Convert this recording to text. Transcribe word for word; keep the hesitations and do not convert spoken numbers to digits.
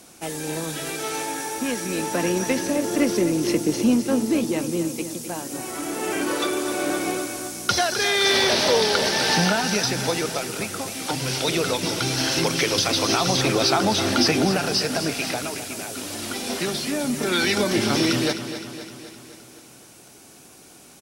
Almeón. diez mil para empezar, trece mil setecientos bellamente equipado. ¡Qué rico! Nadie hace pollo tan rico como el pollo loco, porque lo sazonamos y lo asamos según la receta mexicana original. Yo siempre le digo a mi familia